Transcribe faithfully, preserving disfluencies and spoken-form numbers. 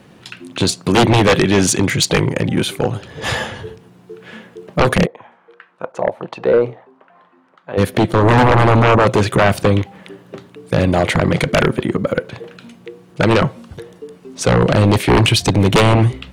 Just believe me that it is interesting and useful. Okay, that's all for today. If people really want to know more about this graph thing, then I'll try and make a better video about it. Let me know. So, and if you're interested in the game,